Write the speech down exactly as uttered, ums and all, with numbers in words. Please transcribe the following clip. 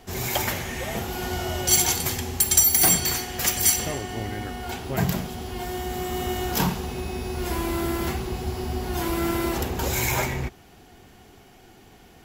Probably going in her plant house.